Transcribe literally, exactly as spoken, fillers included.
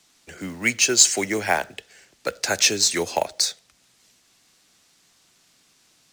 who reaches for your hand but touches your heart.